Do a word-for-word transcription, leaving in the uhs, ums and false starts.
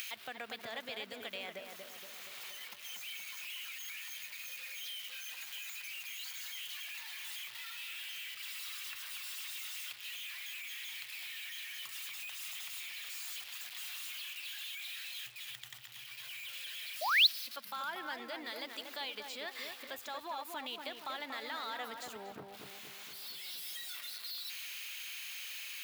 Add பண்ணுறோமே தவிர வேறு எதுவும் கிடையாது. இப்போ பால் வந்து நல்லா திக்காயிடுச்சு. இப்போ ஸ்டவ் ஆஃப் பண்ணிட்டு பாலை நல்லா ஆற வச்சிருவோம்.